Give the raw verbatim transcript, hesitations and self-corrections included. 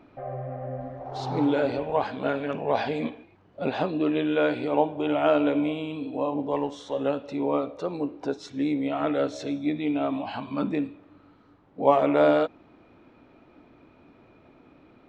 بسم الله الرحمن الرحيم. الحمد لله رب العالمين، وأفضل الصلاة وأتم التسليم على سيدنا محمد وعلى